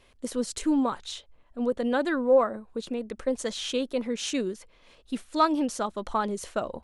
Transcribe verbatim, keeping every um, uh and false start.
This was too much, and with another roar, which made the princess shake in her shoes, he flung himself upon his foe.